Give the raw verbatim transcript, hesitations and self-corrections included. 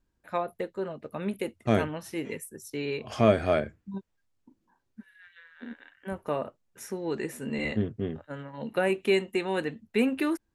変わっていくのとか見ててはい。楽しいですし、はいはい。なんかそうですね。うんうん。あの外見って今まで勉強